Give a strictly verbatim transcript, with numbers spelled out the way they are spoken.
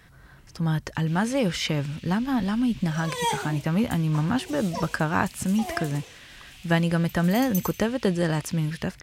זאת אומרת, על מה זה יושב? למה, למה התנהגתי ככה? אני תמיד, אני ממש בבקרה עצמית כזה. ואני גם מתמללת, אני כותבת את זה לעצמי, אני כותבת